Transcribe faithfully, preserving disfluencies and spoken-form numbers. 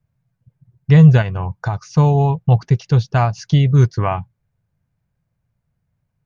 現在の滑走を目的としたスキーブーツは、